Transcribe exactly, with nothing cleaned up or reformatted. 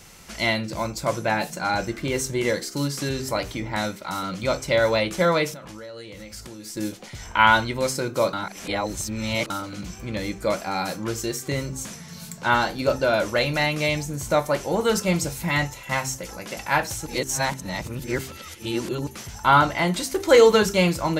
And on top of that, uh, the P S Vita exclusives, like you have, um, you got Tearaway. Tearaway's not really an exclusive. Um, you've also got, uh, um, you know, you've got uh, Resistance. Uh, you got the Rayman games and stuff. Like, all those games are fantastic. Like, they're absolutely fantastic. Um, and just to play all those games on the